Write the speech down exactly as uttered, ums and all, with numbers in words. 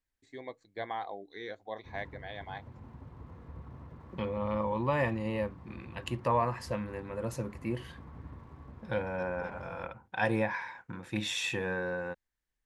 في يومك في الجامعة، أو إيه أخبار الحياة الجامعية معاك؟ أه والله يعني هي أكيد طبعا أحسن من المدرسة بكتير. أه أريح، مفيش